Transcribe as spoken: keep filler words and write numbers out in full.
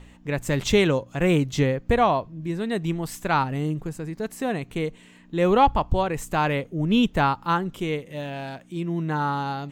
grazie al cielo regge, però bisogna dimostrare in questa situazione che l'Europa può restare unita anche eh, in una